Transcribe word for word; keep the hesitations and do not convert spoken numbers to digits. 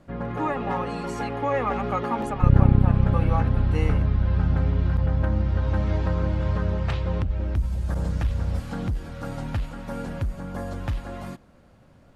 声もいいし、声はなんか神様の声みたいなことを言われてて、